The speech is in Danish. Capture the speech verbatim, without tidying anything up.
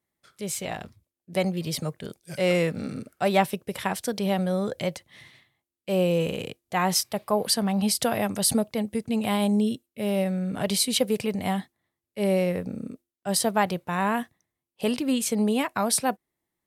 Det ser vanvittigt smukt ud. Ja. Øhm, og jeg fik bekræftet det her med, at øh, der, er, der går så mange historier om, hvor smuk den bygning er inde i. Øhm, og det synes jeg virkelig, den er. Øhm, og så var det bare heldigvis en mere afslappet